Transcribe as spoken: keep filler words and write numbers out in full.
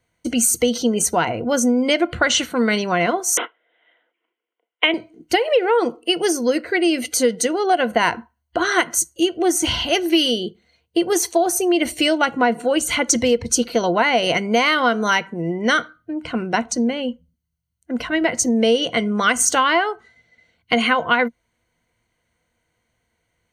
to be speaking this way. It was never pressure from anyone else. And don't get me wrong, it was lucrative to do a lot of that, but it was heavy. It was forcing me to feel like my voice had to be a particular way. And now I'm like, nah, I'm coming back to me. I'm coming back to me and my style and how I